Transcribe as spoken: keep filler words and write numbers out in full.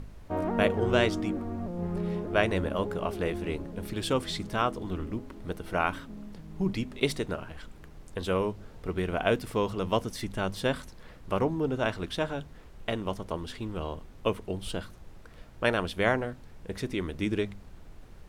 Bij Onwijs Diep. Wij nemen elke aflevering een filosofisch citaat onder de loep met de vraag: hoe diep is dit nou eigenlijk? En zo proberen we uit te vogelen wat het citaat zegt, waarom we het eigenlijk zeggen en wat dat dan misschien wel over ons zegt. Mijn naam is Werner en ik zit hier met Diederik.